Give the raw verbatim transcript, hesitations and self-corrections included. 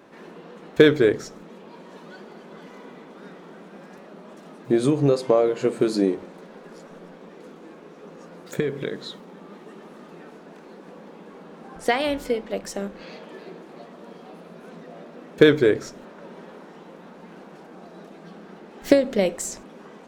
Piplix. Wir suchen das Magische für Sie. Piplix. Sei ein Piplexer. Piplix. Piplix.